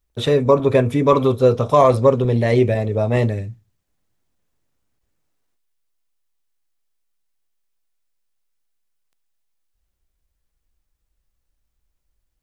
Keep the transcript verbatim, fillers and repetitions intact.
شايف برضو كان في برضو ت- تقاعس برضو من اللعيبه يعني بامانه يعني.